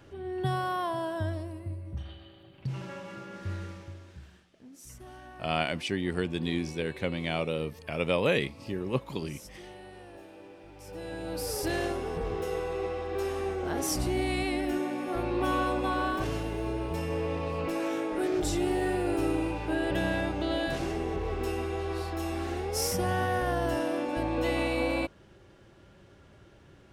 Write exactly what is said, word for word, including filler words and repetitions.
Uh, I'm sure you heard the news they're coming out of out of L A here locally. Too soon. Last year of my life, when Jupiter blues, seventy.